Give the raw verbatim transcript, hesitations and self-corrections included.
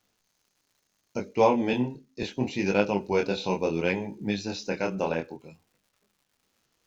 Actualment és considerat el poeta salvadorenc més destacat de l'època.